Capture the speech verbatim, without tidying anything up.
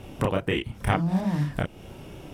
ปกติครับ